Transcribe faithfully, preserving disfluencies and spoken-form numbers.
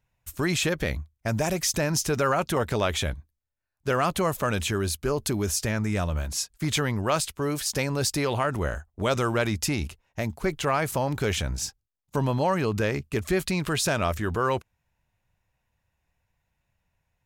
free shipping, and that extends to their outdoor collection. Their outdoor furniture is built to withstand the elements, featuring rust-proof stainless steel hardware, weather-ready teak, and quick-dry foam cushions. For Memorial Day, get fifteen percent off your Burrow